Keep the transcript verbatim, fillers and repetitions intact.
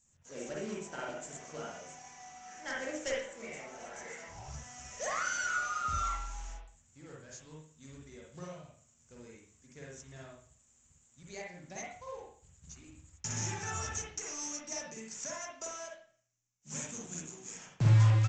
Wait, what do you mean Starbucks is closed? Nothing fits me anymore. If you were a vegetable, you would be a bruh delete. Because, you know, you be acting thankful. Gee. You know what you do with that big fat butt? Wiggle, wiggle, wiggle.